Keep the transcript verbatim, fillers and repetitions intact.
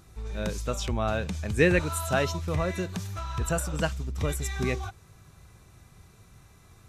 äh, ist das schon mal ein sehr, sehr gutes Zeichen für heute. Jetzt hast du gesagt, du betreust das Projekt